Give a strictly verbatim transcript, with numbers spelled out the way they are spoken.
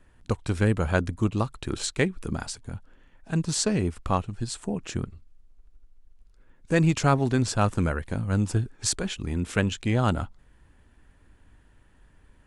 Doctor Weber had the good luck to escape the massacre and to save part of his fortune. Then he traveled in South America, and especially in French Guiana.